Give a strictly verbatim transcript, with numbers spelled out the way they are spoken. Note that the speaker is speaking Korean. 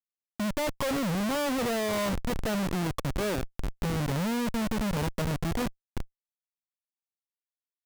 이 사건을 무마하려 했다는 이유로